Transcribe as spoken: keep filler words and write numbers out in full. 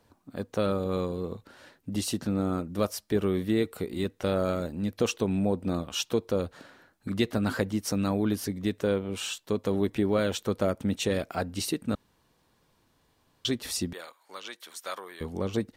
Это действительно двадцать первый век, и это не то, что модно, что-то где-то находиться на улице, где-то что-то выпивая, что-то отмечая, а действительно вложить в себя, вложить в здоровье, вложить